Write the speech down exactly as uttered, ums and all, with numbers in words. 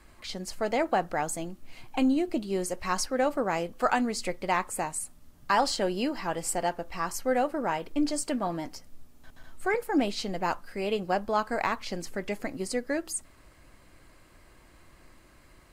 actions for their web browsing, and you could use a password override for unrestricted access. I'll show you how to set up a password override in just a moment. For information about creating web blocker actions for different user groups,